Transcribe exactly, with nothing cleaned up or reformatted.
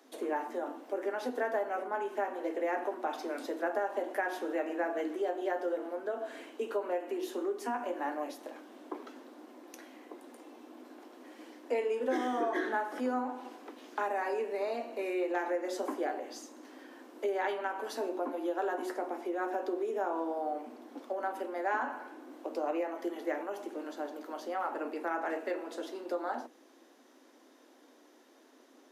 investigación, porque no se trata de normalizar ni de crear compasión, se trata de acercar su realidad del día a día a todo el mundo y convertir su lucha en la nuestra. El libro nació a raíz de eh, las redes sociales. Eh, hay una cosa que cuando llega la discapacidad a tu vida o, o una enfermedad, o todavía no tienes diagnóstico y no sabes ni cómo se llama, pero empiezan a aparecer muchos síntomas,